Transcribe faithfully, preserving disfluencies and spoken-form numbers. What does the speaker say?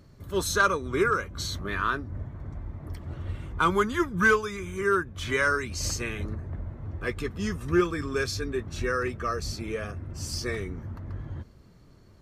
full set of lyrics, man. And when you really hear Jerry sing, like if you've really listened to Jerry Garcia sing,